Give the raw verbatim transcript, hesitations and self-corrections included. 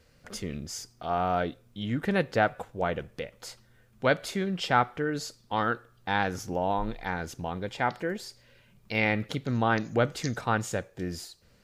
Webtoons, uh, you can adapt quite a bit. Webtoon chapters aren't as long as manga chapters, and keep in mind, Webtoon concept is